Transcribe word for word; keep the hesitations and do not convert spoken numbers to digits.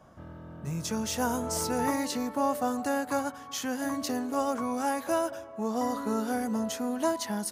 你就像随机播放的歌，瞬间落入爱河，我荷尔蒙出了差错。